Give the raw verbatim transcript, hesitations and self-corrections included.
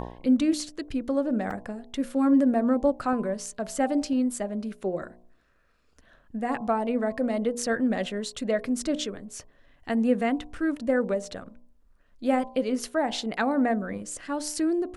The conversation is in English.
induced the people of America to form the memorable Congress of seventeen seventy-four. That body recommended certain measures to their constituents, and the event proved their wisdom. Yet it is fresh in our memories how soon the